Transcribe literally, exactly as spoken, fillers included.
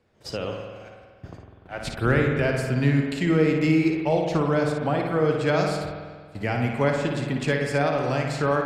So that's great. That's the new Q A D Ultra Rest Micro Adjust. If you got any questions, you can check us out at Lancaster